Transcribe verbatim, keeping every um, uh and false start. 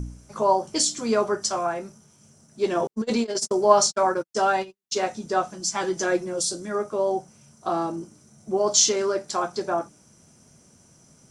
I call History Over Time. You know, Lydia's The Lost Art of Dying. Jackie Duffin's How to Diagnose a Miracle. Um, Walt Schalick talked about